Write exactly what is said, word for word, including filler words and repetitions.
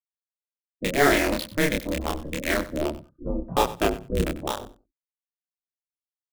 The area was previously home to the airfield, the Wetumpka Freedom Flag.